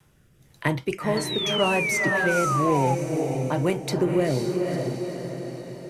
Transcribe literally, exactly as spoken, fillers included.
And because the tribes declared war, I went to the well.